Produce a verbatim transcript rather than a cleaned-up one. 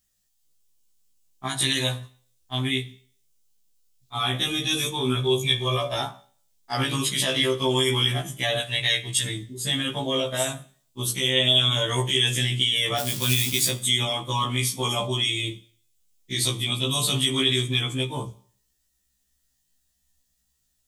हाँ चलेगा। अभी आइटम में तो देखो मेरे को उसने बोला था, अभी तो उसकी शादी हो तो वही बोलेगा क्या रखने का है कुछ नहीं, उसने मेरे को बोला था उसके अ, रोटी रखने की है, बाद में पनीर की सब्जी और तो और मिक्स कोल्हापुरी की सब्जी, मतलब दो सब्जी बोली थी उसने रखने को।